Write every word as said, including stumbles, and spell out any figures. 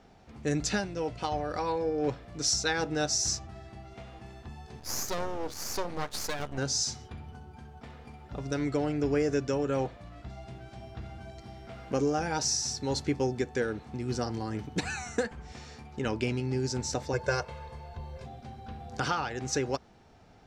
Nintendo Power, oh, the sadness. So, so much sadness of them going the way of the dodo. But alas, most people get their news online. You know, gaming news and stuff like that. Aha, I didn't say what.